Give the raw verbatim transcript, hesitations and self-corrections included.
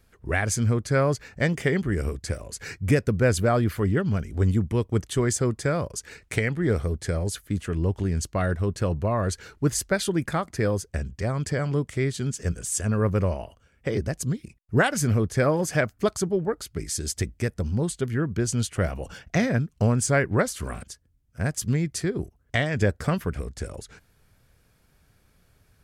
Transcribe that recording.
Radisson Hotels and Cambria Hotels. Get the best value for your money when you book with Choice Hotels. Cambria Hotels feature locally inspired hotel bars with specialty cocktails and downtown locations in the center of it all. Hey, that's me. Radisson Hotels have flexible workspaces to get the most of your business travel and on-site restaurants. That's me too. And at Comfort Hotels,